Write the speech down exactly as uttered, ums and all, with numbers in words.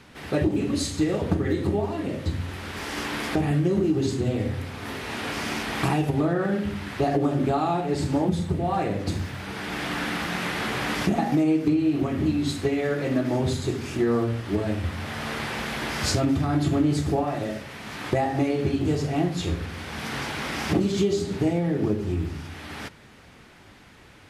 But he was still pretty quiet. But I knew he was there. I've learned that when God is most quiet, that may be when he's there in the most secure way. Sometimes when he's quiet, that may be his answer. He's just there with you.